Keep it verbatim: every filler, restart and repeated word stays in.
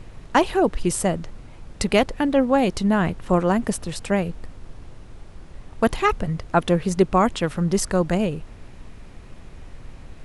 "I hope," he said, "to get under way tonight for Lancaster Strait." What happened after his departure from Disco Bay?